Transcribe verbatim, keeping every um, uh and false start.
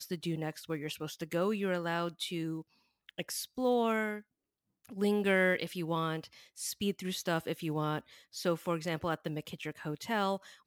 to do next, where you're supposed to go. You're allowed to explore, linger if you want, speed through stuff if you want. So, for example, at the McKittrick Hotel,